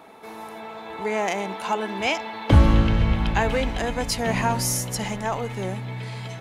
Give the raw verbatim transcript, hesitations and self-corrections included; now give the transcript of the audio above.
Rhea and Colin met. I went over to her house to hang out with her,